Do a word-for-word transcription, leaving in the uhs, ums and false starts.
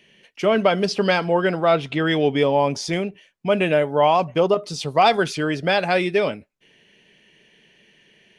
Joined by Mister Matt Morgan, Raj Giri will be along soon. Monday Night Raw, build up to Survivor Series. Matt, how you doing?